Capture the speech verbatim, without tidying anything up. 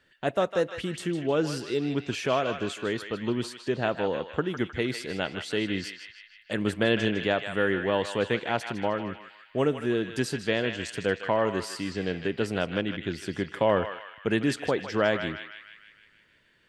I thought that P two was in with the shot at this race, but Lewis did have a, a pretty good pace in that Mercedes and was managing the gap very well. So I think Aston Martin, one of the disadvantages to their car this season, and it doesn't have many because it's a good car, but it is quite draggy.